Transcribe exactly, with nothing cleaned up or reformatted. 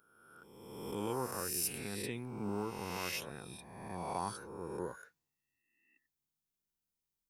Or are you chanting more Marshland and Bach?